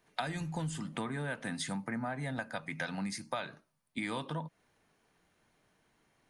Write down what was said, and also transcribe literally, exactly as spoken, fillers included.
Hay un consultorio de atención primaria en la capital municipal y otro